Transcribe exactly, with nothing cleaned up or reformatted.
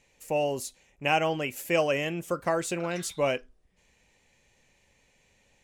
Foles not only fill in for Carson Wentz, but